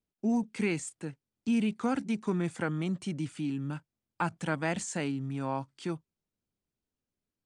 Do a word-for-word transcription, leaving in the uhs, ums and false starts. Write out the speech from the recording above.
Ucrest, i ricordi come frammenti di film, attraversa il mio occhio.